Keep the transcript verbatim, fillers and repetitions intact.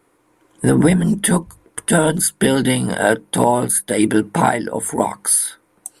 The women took turns building a tall stable pile of rocks.